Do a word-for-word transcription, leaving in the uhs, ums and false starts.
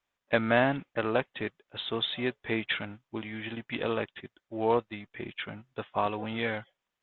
A man elected associate patron will usually be elected worthy patron the following year.